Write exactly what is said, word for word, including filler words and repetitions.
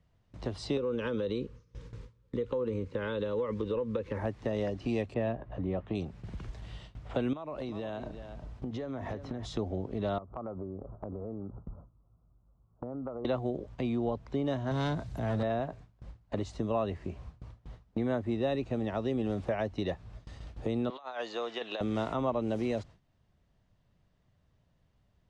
تفسير عملي لقوله تعالى واعبد ربك حتى يأتيك اليقين. فالمرء إذا جمحت نفسه إلى طلب العلم فينبغي له أن يوطنها على الاستمرار فيه لما في ذلك من عظيم المنفعة له. فإن الله عز وجل لما أمر النبي